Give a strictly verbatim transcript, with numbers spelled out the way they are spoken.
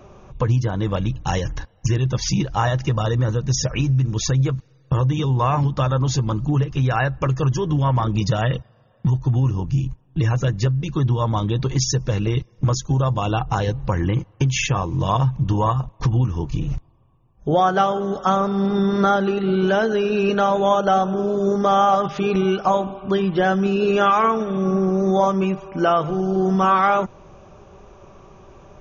पढ़ी जाने वाली आयत। ज़ेरे तफसीर आयत के बारे में हजरत सईद बिन मुसय्यब रज़ियल्लाहु ताला अन्हु से मनकूल है कि यह आयत पढ़कर जो दुआ मांगी जाए वो कबूल होगी। लिहाजा जब भी कोई दुआ मांगे तो इससे पहले मज़कूरा बाला आयत पढ़ लें, इंशाअल्लाह दुआ कबूल होगी। वलौ अन्ना लिल्लज़ीना ज़लमू मा फिल अर्दि जमीअन व मिस्लहु मअहु